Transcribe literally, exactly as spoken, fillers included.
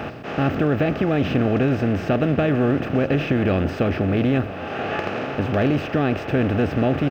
after evacuation orders in southern Beirut were issued on social media. Israeli strikes turned this multi